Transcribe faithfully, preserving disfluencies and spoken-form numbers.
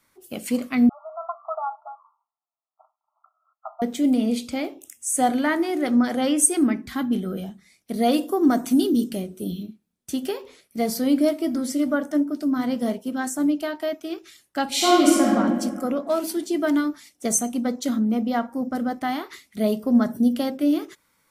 या फिर अंडे में नमक को डालकर। बच्चों नेक्स्ट है, सरला ने रई से मट्ठा बिलोया। रई को मथनी भी कहते हैं, ठीक है। रसोई घर के दूसरे बर्तन को तुम्हारे घर की भाषा में क्या कहते हैं? कक्षा में सब बातचीत करो और सूची बनाओ। जैसा कि बच्चों हमने भी आपको ऊपर बताया, रई को मथनी कहते हैं।